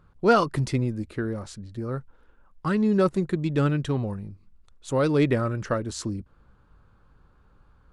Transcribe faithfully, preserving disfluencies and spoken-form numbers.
"Well," continued the curiosity dealer, "I knew nothing could be done until morning, so I lay down and tried to sleep.